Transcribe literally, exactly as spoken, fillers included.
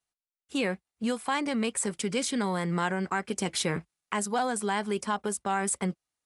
Here, you'll find a mix of traditional and modern architecture, as well as lively tapas bars and